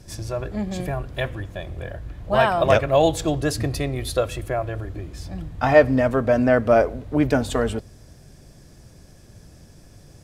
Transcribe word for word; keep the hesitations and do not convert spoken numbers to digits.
pieces of it. Mm-hmm. She found everything there. Wow. Like, like yep. an old school discontinued stuff, she found every piece. I have never been there, but we've done stories with